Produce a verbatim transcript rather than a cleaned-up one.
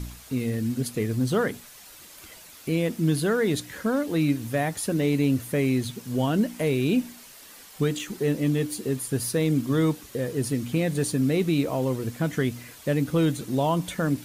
in the state of Missouri. And Missouri is currently vaccinating phase one A, which, and it's it's the same group as in Kansas and maybe all over the country. That includes long-term